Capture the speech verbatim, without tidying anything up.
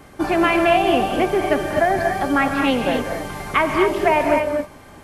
To my maid, this is the first of my chambers. As you tread with